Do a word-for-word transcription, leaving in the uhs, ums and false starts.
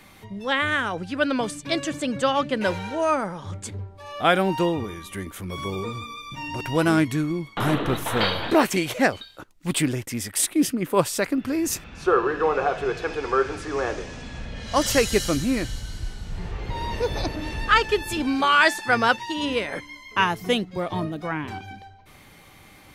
Wow, you're the most interesting dog in the world. I don't always drink from a bowl, but when I do, I prefer... Bloody hell! Would you ladies excuse me for a second, please? Sir, we're going to have to attempt an emergency landing. I'll take it from here. I can see Mars from up here. I think we're on the ground.